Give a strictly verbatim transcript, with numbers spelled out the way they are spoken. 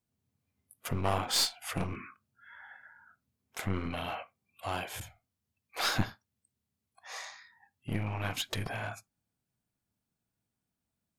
from us, from from uh, life. You won't have to do that.